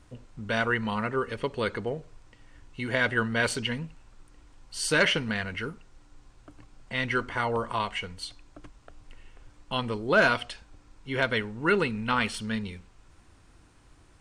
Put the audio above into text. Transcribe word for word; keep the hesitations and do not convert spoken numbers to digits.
battery monitor if applicable. You have your messaging, session manager, and your power options. On the left, you have a really nice menu.